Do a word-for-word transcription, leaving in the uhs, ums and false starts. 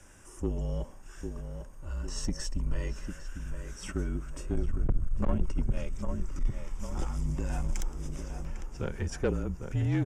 for for uh, sixty meg through to ninety meg, and um, so it's got a beautiful